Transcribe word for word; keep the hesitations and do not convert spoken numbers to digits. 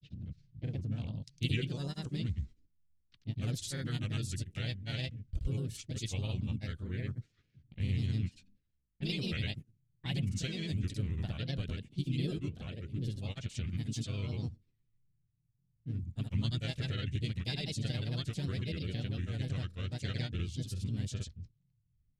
It's mellow. You do all that for me? Yeah, I was serving it as a great bag of space alone on their career. And anyway, I didn't say anything to him about it, but he knew about it. He was watching, and so a month after getting the guys, he said, I want to tell you, I want to talk about your business. And I said,